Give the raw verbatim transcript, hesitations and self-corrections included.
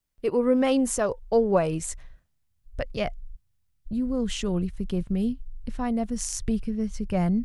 It will remain so always. But yet, you will surely forgive me if I never speak of it again.